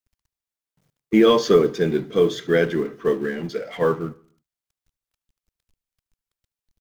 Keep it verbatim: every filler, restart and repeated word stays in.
He also attended postgraduate programs at Harvard,